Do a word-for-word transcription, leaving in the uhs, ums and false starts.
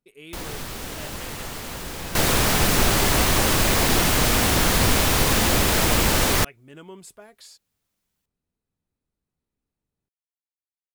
able like minimum specs.